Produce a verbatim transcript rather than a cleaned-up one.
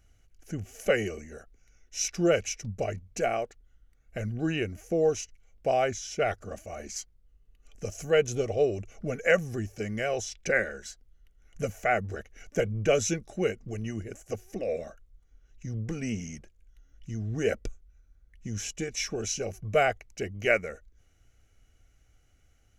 through failure, stretched by doubt, and reinforced by sacrifice. The threads that hold when everything else tears. The fabric that doesn't quit when you hit the floor. You bleed. You rip. You stitch yourself back together.